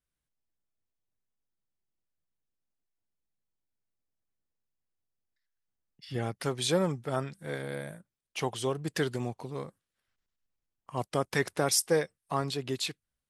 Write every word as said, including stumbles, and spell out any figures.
Ya tabii canım, ben eee, çok zor bitirdim okulu. Hatta tek derste anca geçip